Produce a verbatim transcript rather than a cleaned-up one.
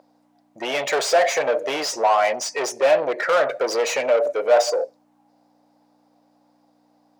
The intersection of these lines is then the current position of the vessel.